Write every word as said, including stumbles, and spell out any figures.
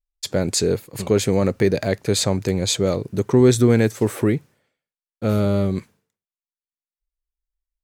expensive. Of mm. course, we want to pay the actors something as well. The crew is doing it for free. Um,